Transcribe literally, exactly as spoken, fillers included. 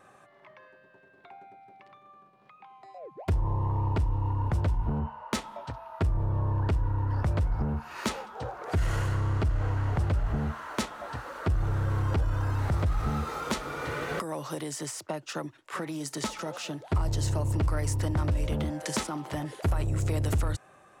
Girlhood is a spectrum, pretty is destruction. I just fell from grace, then I made it into something. Fight you fear the first